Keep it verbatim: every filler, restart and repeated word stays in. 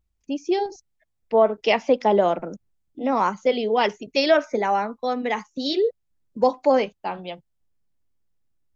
ejercicios porque hace calor. No, hacelo igual. Si Taylor se la bancó en Brasil, vos podés también.